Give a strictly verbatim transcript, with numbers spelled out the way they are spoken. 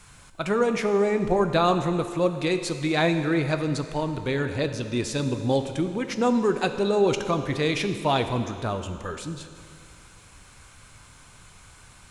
A torrential rain poured down from the floodgates of the angry heavens upon the bared heads of the assembled multitude, which numbered at the lowest computation five hundred thousand persons.